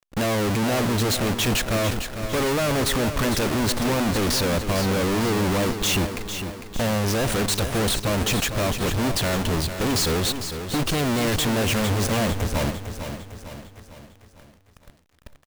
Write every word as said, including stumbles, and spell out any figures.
No, do not resist me, Chichkov, but allow me to imprint at least one baser upon your little white cheek. As efforts to force upon Chichkov what he termed his basers, he came near to measuring his length upon it.